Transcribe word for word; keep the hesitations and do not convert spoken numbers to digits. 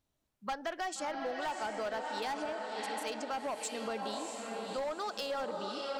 बंदरगाह शहर मोंगला का दौरा किया है? इसके सही जवाब है ऑप्शन नंबर डी, दोनों ए और बी।